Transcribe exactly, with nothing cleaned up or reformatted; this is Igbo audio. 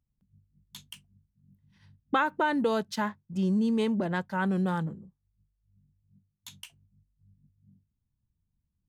Kpakpando ọcha dị n'ime mgbanaka anụnụ anụnụ.